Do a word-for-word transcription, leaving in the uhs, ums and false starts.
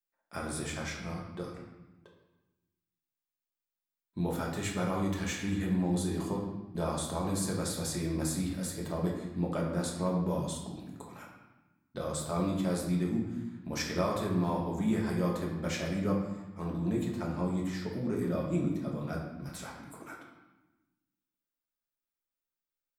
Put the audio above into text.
ارزشش را دارد. مفتش برای تشریح موضع خود داستان سه وسوسه مسیح از کتاب مقدس را بازگو می‌کنم. داستانی که از دید او مشکلات ماهوی حیات بشری را آنگونه که تنها یک شعور الهی می‌تواند مطرح می‌کند.